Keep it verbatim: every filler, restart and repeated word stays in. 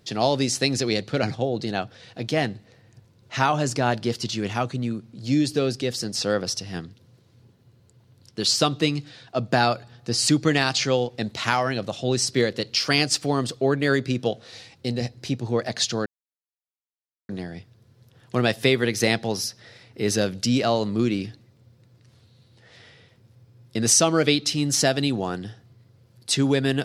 and all these things that we had put on hold, you know, again, how has God gifted you and how can you use those gifts in service to him? There's something about the supernatural empowering of the Holy Spirit that transforms ordinary people into people who are extraordinary. One of my favorite examples is of D L Moody. In the summer of eighteen seventy-one, two women